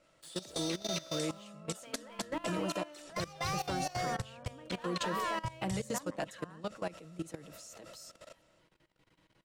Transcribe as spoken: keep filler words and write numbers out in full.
just a little bridge missing, and it was that, that the first bridge, the bridge of, and this is what that's going to look like, and these are the steps.